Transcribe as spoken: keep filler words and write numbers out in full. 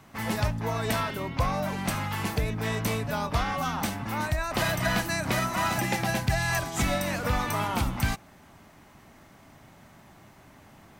Ja tvoja ľubov by mi nedávala, a ja tebe nech hovorí vederčie Roma.